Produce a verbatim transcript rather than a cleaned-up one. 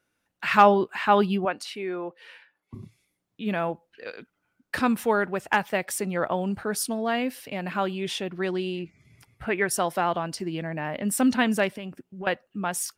how how you want to, you know, come forward with ethics in your own personal life and how you should really put yourself out onto the internet. And sometimes I think what Musk